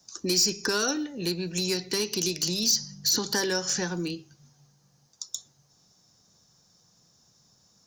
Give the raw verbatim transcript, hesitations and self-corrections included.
Les écoles, les bibliothèques et l'église sont alors fermées.